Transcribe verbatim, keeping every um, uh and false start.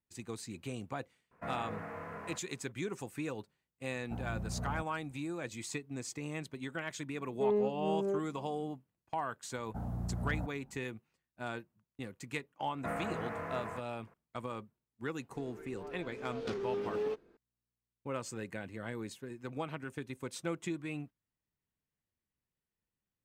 to go see a game. But um, it's it's a beautiful field. And uh, the skyline view as you sit in the stands, but you're going to actually be able to walk all through the whole park. So it's a great way to, uh, you know, to get on the field of uh, of a really cool field. Anyway, um, a ballpark. What else have they got here? I always the one hundred fifty foot snow tubing.